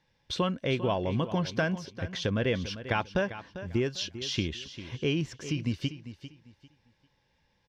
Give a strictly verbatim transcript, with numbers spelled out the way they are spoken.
Y é igual a uma constante a que chamaremos K vezes X. É isso que significa